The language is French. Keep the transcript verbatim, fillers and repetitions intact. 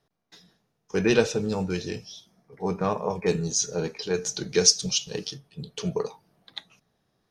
Pour aider la famille endeuillée, Rodin organise avec l'aide de Gaston Schneig une tombola.